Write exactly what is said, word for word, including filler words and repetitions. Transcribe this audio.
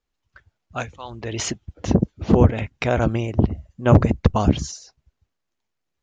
I found the recipe for a caramel nougat bars.